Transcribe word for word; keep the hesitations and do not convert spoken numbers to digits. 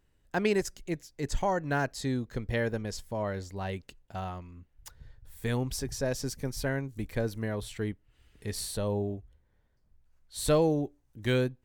I mean, it's it's it's hard not to compare them as far as like um, film success is concerned, because Meryl Streep is so so good